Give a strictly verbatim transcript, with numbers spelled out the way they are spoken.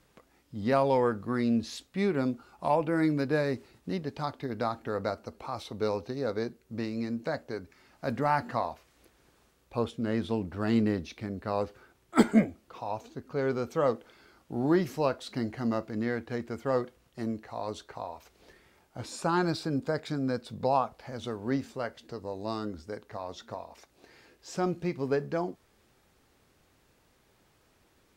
yellow or green sputum all during the day, you need to talk to your doctor about the possibility of it being infected. A dry cough. Postnasal drainage can cause cough to clear the throat. Reflux can come up and irritate the throat and cause cough. A sinus infection that's blocked has a reflex to the lungs that cause cough. Some people that don't